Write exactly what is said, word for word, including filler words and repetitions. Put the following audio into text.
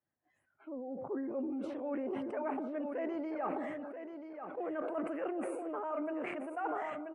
وكلهم مشغولين حتى واحد ما سالي ليا، وانا طلبت غير نص نهار من الخدمه